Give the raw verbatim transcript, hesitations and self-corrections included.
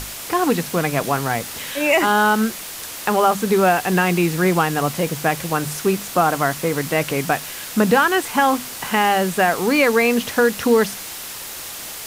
God, we just want to get one right. Yeah. Um, and we'll also do a, a nineties rewind that'll take us back to one sweet spot of our favorite decade. But Madonna's health has uh, rearranged her tour